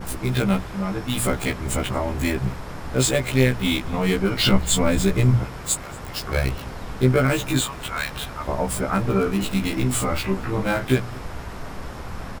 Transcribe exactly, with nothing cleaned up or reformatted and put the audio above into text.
auf internationale Lieferketten vertrauen werden. Das erklärt die neue Wirtschaftsweise im Gespräch. Im Bereich Gesundheit, aber auch für andere wichtige Infrastrukturmärkte